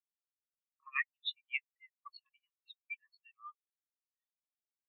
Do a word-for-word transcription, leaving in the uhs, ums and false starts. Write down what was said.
Al año siguiente pasarían las pilas de oro.